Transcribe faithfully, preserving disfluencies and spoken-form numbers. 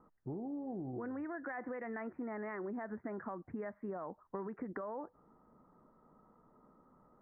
Ooh. When we were graduated in nineteen ninety-nine, we had this thing called P S E O, where we could go